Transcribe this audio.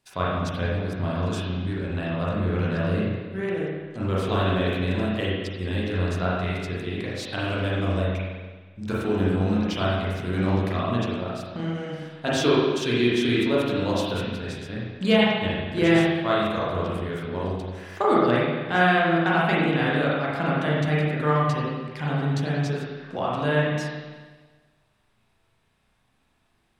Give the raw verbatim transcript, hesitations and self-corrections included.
five months pregnant with my eldest, and we were in nine eleven, we were in L A. Really? And we were flying American Airlines, United Airlines that day to Vegas, and I remember like the phoning home and trying to get through and all the carnage of that. Mm. And so, so you, so you've lived in lots of different places, eh? Yeah, yeah. yeah. Why you've got a broader view of the world? Probably, um, and I think you know, look, I kind of don't take it for granted, kind of in terms of what I've learned.